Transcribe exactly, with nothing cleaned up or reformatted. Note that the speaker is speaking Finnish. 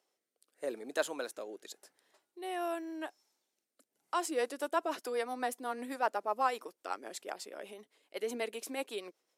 Helmi, mitä sun mielestä on uutiset? Ne on asioita, joita tapahtuu ja mun mielestä ne on hyvä tapa vaikuttaa myöskin asioihin. Et esimerkiksi mekin